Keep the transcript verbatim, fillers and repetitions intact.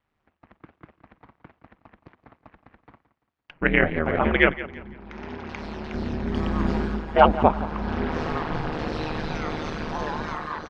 Right here, here, right I'm here. gonna get him. Oh, fuck.